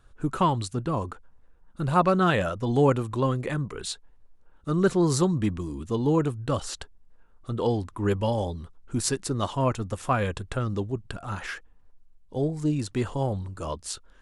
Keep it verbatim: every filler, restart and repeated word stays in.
who calms the dog, and Habaniah, the lord of glowing embers, and little Zumbibu, the lord of dust, and old Gribbon, who sits in the heart of the fire to turn the wood to ash. All these be Horm gods,